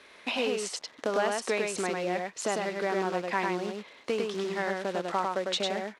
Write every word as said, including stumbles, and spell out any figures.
Haste, the less grace, my dear, said her grandmother kindly, thanking her for the proffered chair.